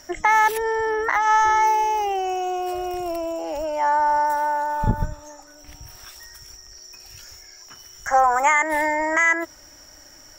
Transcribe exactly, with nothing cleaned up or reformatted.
Tên ai không nhân